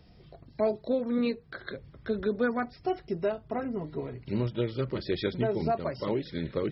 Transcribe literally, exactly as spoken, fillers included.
полковник КГБ в отставке, да? Правильно вы говорите? Может, даже в запасе. Я сейчас не да, помню. Там повысили, не повысили.